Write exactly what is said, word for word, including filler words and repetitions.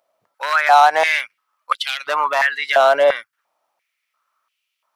ओ यार ने ओ छड़ दे मोबाइल दी जान।